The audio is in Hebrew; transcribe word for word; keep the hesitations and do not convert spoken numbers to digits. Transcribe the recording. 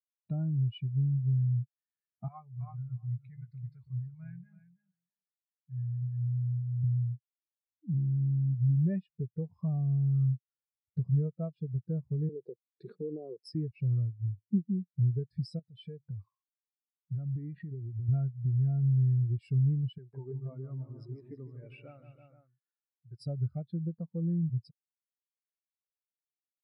שתיים ל-שבעים וארבע, הוא הקים את הבתי חולים האלה. הוא מימש בתוך התוכניות אב של בתי החולים את התכנון הארצי, אפשר להגיד, על ידי תפיסת השטח. גם באיכילוב הוא בנה את בניין ראשוני, מה שהם קוראים לו היום, אבל זה איכילוב הישן, בצד אחד של בית החולים, בצד